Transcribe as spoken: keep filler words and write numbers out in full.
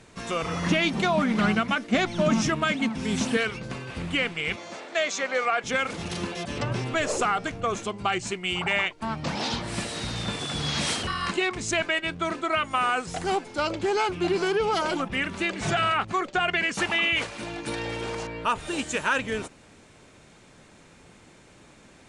Jake'e oyun oynamak hep hoşuma gitmiştir. Gemim, neşeli Roger ve sadık dostum Bay Smee. Kimse beni durduramaz. Kaptan, gelen birileri var. Bu bir timsah. Kurtar beni Smee. Hafta içi her gün